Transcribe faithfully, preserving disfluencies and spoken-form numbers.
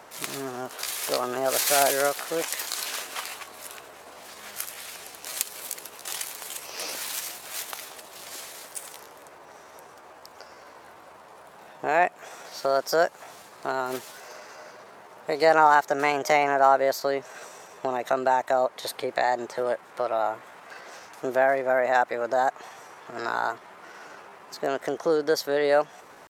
Uh, go on the other side real quick. Alright, so that's it. Um, again, I'll have to maintain it, obviously, when I come back out, just keep adding to it, but uh, I'm very, very happy with that, and uh, it's going to conclude this video.